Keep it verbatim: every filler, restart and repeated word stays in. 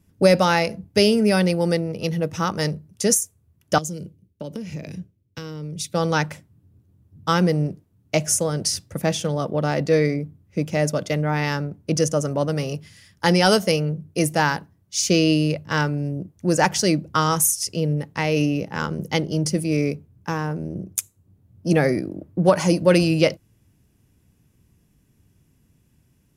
whereby being the only woman in her department just doesn't bother her. Um, she's gone like, I'm an excellent professional at what I do. Who cares what gender I am? It just doesn't bother me. And the other thing is that she um, was actually asked in a um, an interview, um, you know, what what are you yet